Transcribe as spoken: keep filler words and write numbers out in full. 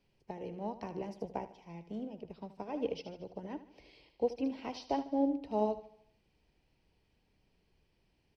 برای ما قبلا صحبت کردیم. اگه بخوام فقط یه اشاره بکنم، گفتیم هشت دهم تا